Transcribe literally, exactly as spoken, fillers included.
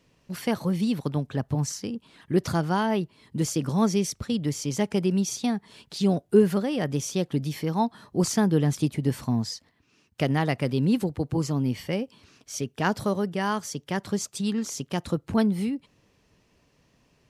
Pour faire revivre donc la pensée, le travail de ces grands esprits, de ces académiciens qui ont œuvré à des siècles différents au sein de l'Institut de France. Canal Académie vous propose en effet ces quatre regards, ces quatre styles, ces quatre points de vue